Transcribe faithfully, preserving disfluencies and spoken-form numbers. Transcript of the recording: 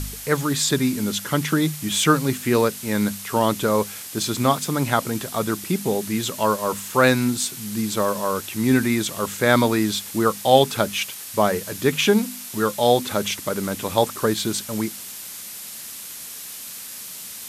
every city in this country. You certainly feel it in Toronto. This is not something happening to other people. These are our friends. These are our communities, our families. We are all touched by addiction. We are all touched by the mental health crisis, and we